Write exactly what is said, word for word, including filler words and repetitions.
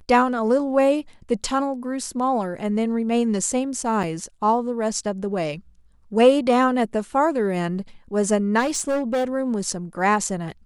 Down a little way, the tunnel grew smaller and then remained the same size all the rest of the way. Way down at the farther end was a nice little bedroom with some grass in it.